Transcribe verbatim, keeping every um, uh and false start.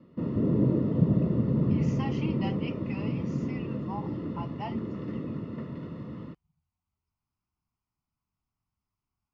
Il s'agit d'un écueil s'élevant à d'altitude.